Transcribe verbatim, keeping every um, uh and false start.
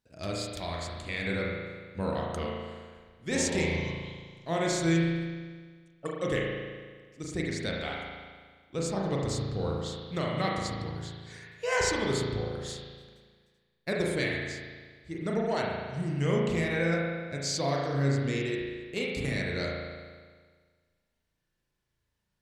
Us talks Canada, Morocco. This game, honestly, okay, let's take a step back. Let's talk about the supporters. No, not the supporters. Yeah, some of the supporters. And the fans. Number one, you know Canada and soccer has made it in Canada